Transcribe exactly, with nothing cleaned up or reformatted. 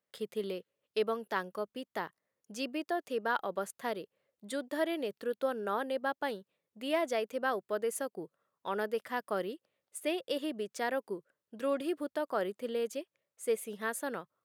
ରଖିଥିଲେ ଏବଂ ତାଙ୍କ ପିତା ଜୀବିତ ଥିବା ଅବସ୍ଥାରେ ଯୁଦ୍ଧରେ ନେତୃତ୍ୱ ନନେବା ପାଇଁ ଦିଆଯାଇଥିବା ଉପଦେଶକୁ ଅଣଦେଖା କରି ସେ ଏହି ବିଚାରକୁ ଦୃଢ଼ୀଭୂତ କରିଥିଲେ ଯେ ସେ ସିଂହାସନ